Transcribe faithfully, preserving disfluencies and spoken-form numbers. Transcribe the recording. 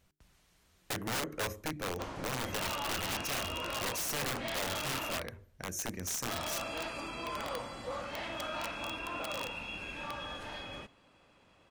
A group of people, one of them at the top, was setting a campfire and singing songs.